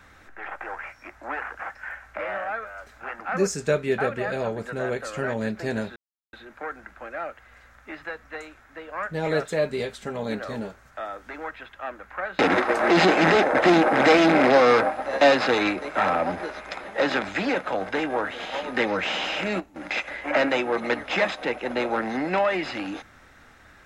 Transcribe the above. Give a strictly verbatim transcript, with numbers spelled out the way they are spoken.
they're still with us. And, uh, this is W W L with no external antenna. It's important to point out is that they, they aren't now let's add the external you know, antenna. Uh, they weren't just omnipresent. Is it, you think they, they were, as a um, as a vehicle, they were they were huge, and they were majestic, and they were noisy.